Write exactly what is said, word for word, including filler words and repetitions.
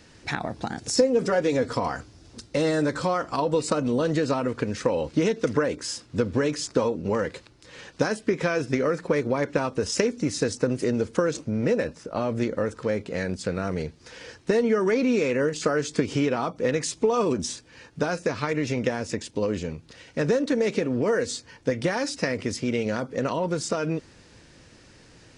power plants. Think of driving a car, and the car all of a sudden lunges out of control. You hit the brakes. The brakes don't work. That's because the earthquake wiped out the safety systems in the first minute of the earthquake and tsunami. Then your radiator starts to heat up and explodes. That's the hydrogen gas explosion. And then to make it worse, the gas tank is heating up, and all of a sudden